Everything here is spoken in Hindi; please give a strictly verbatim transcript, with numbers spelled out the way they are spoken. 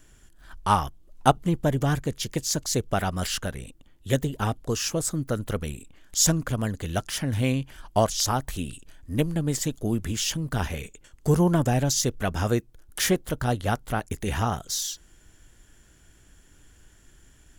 आप अपने परिवार के चिकित्सक से परामर्श करें यदि आपको श्वसन तंत्र में संक्रमण के लक्षण हैं और साथ ही निम्न में से कोई भी शंका है। कोरोना वायरस से प्रभावित क्षेत्र का यात्रा इतिहास।